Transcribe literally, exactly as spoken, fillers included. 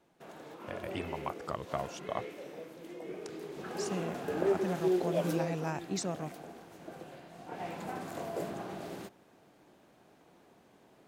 ilmamatkailutaustaa. Se Atelarokko on hyvin lähellä Isorokkoa.